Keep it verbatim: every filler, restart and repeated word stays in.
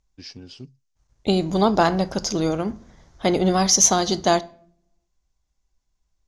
düşünüyorsun? E, buna ben de katılıyorum. Hani üniversite sadece ders